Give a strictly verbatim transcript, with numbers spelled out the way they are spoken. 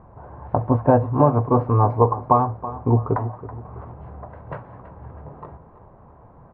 отпускать. Можно просто на слог по губкой.